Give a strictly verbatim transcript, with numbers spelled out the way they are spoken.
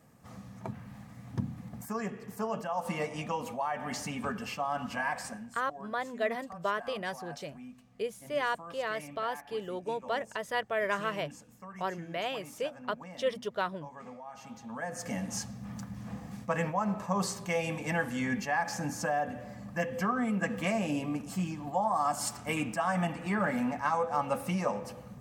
Philadelphia Eagles wide receiver Deshaun Jackson. आप मनगढ़ंत बातें न सोचें, इससे आपके आसपास के लोगों पर असर पड़ रहा है और मैं इससे अब चिढ़ चुका हूँ। But in one post-game interview, Jackson said that during the game he lost a diamond earring out on the field.